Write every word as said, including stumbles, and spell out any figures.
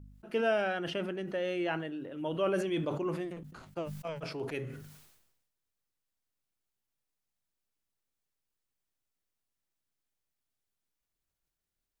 كده انا شايف ان انت ايه يعني الموضوع لازم يبقى كله فيه نقاش وكده.